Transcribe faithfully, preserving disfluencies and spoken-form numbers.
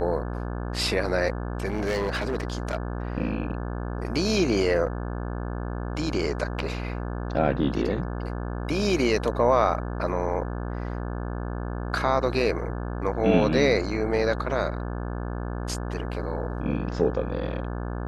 知らない。全然初めて聞いた。うん、リーリエ、リーリエだっけ？あ、リーリエ。リーリエとかは、あの、カードゲームの方で有名だから知ってるけど。うん、うん、そうだね。